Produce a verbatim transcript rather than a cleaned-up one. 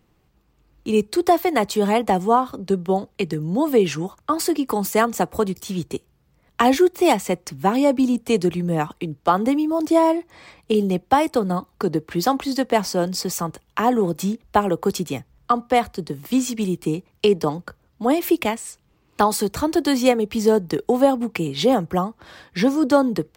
Il est tout à fait naturel d'avoir de bons et de mauvais jours en ce qui concerne sa productivité. Ajoutez à cette variabilité de l'humeur une pandémie mondiale et il n'est pas étonnant que de plus en plus de personnes se sentent alourdies par le quotidien, en perte de visibilité et donc moins efficaces. Dans ce trente-deuxième épisode de Overbooké, j'ai un plan, je vous donne de